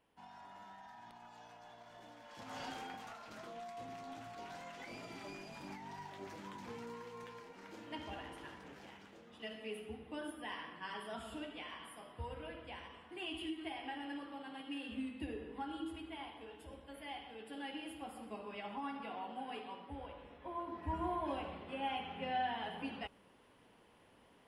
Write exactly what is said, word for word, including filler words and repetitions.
Ne paráznákodjál, és ne facebookozzál, házasodjál, szaporodjál, légy hűtel, mert nem ott van a nagy mély hűtő. Ha nincs mit elkölcs, ott az elkölcs, a nagy részpasszú bagoly, a hangya, a moly, a boly. Oh boy, yeah girl, feedback.